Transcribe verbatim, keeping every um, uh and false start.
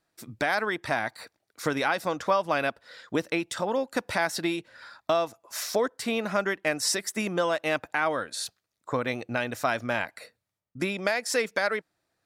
battery pack for the iPhone twelve lineup with a total capacity of one thousand four hundred sixty milliamp hours, quoting nine to five Mac. The MagSafe battery